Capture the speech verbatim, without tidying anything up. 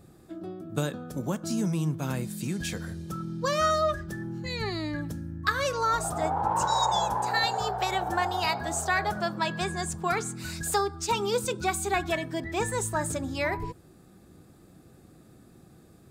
But what do you mean by future? Well, hmm, I lost a teeny tiny bit of money at the startup of my business course, so Cheng Yu suggested I get a good business lesson here.